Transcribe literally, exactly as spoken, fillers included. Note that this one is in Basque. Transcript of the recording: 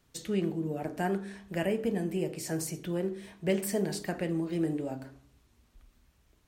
testu inguru hartan garaipen handiak izan zituen beltzen askapen mugimenduak.